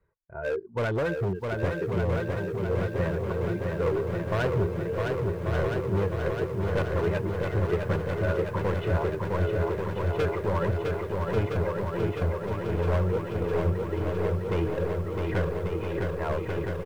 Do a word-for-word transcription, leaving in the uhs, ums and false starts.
Uh, what I learned from what I learned what I learned what I learned so five five five that's how we have two different core chapters, core chapters, church one, church one, station one, station one, station one, station one, station one, station one, station one, station one,